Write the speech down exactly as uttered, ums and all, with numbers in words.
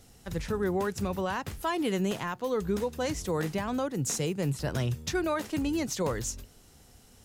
The True Rewards mobile app? Find it in the Apple or Google Play Store to download and save instantly. True North Convenience Stores.